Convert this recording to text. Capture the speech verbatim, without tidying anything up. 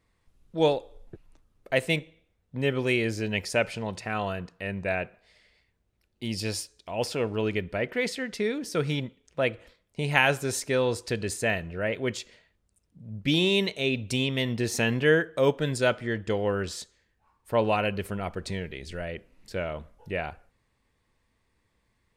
Well, I think Nibali is an exceptional talent, and that he's just also a really good bike racer too. So he like he has the skills to descend, right? Which being a demon descender opens up your doors for a lot of different opportunities, right? So yeah.